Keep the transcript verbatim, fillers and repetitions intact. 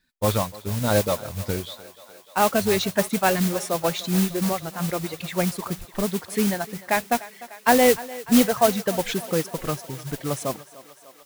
W porządku, no ale dobra, no to już... A okazuje się festiwalem losowości, niby można tam robić jakieś łańcuchy produkcyjne na tych kartach, ale nie wychodzi to, bo wszystko jest po prostu zbyt losowe.